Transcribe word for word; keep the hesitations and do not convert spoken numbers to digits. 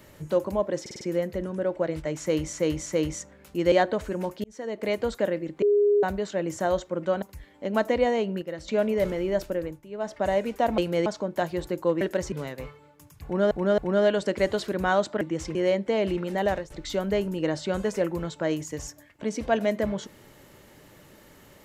como presidente número cuarenta y seis sesenta y seis y de inmediato firmó quince decretos que revirtieron los cambios realizados por Donald en materia de inmigración y de medidas preventivas para evitar más contagios de COVID diecinueve. Uno de, uno, de, uno de los decretos firmados por el presidente elimina la restricción de inmigración desde algunos países, principalmente musulmanes.